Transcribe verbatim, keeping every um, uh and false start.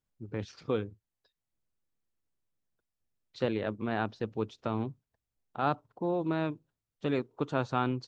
बिल्कुल। चलिए अब मैं आपसे पूछता हूँ। आपको मैं, चलिए कुछ आसान